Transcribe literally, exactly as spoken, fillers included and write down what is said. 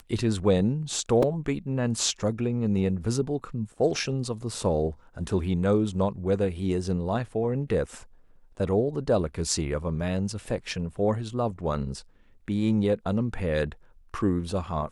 It is when, storm-beaten and struggling in the invisible convulsions of the soul until he knows not whether he is in life or in death, that all the delicacy of a man's affection for his loved ones, being yet unimpaired, proves a heart